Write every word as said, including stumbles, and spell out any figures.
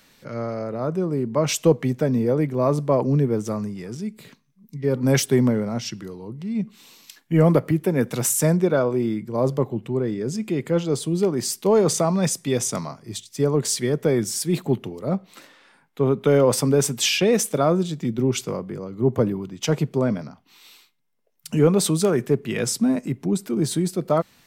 uh, radili baš to pitanje, je li glazba univerzalni jezik, jer nešto imaju u našoj biologiji. I onda pitanje transcendira li glazba kulture i jezike i kaže da su uzeli sto osamnaest pjesama iz cijelog svijeta, iz svih kultura. To, to je osamdeset šest različitih društava bila, grupa ljudi, čak i plemena. I onda su uzeli te pjesme i pustili su isto tako